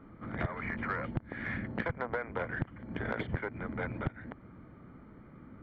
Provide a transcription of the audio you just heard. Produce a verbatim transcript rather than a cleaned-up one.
How was your trip? Couldn't have been better. Just couldn't have been better.